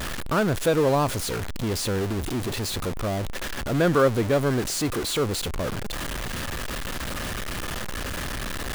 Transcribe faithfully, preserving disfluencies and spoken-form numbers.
I'm a federal officer, he asserted with egotistical pride, a member of the government's Secret Service Department.